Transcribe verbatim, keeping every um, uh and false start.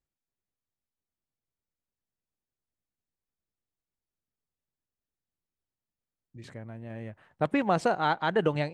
Di skenanya ya. Tapi masa a- ada dong yang